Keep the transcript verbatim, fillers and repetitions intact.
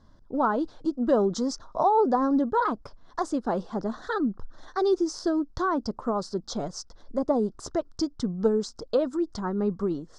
Why, it bulges all down the back, as if I had a hump, and it is so tight across the chest that I expect it to burst every time I breathe.